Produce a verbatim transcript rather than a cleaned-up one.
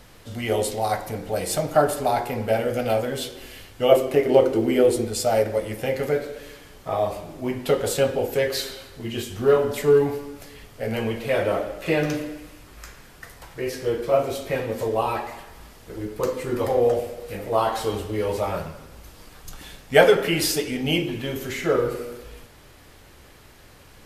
wheels locked in place. Some carts lock in better than others. You'll have to take a look at the wheels and decide what you think of it. Uh, we took a simple fix. We just drilled through, and then we had a pin, basically a clevis pin with a lock that we put through the hole, and it locks those wheels on. The other piece that you need to do for sure